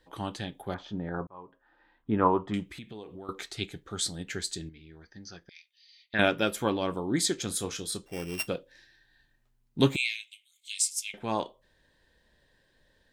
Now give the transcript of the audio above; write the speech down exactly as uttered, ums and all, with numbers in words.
content questionnaire about, you know, do people at work take a personal interest in me or things like that. And that's where a lot of our research on social support is. But looking at the workplace, it's like, well,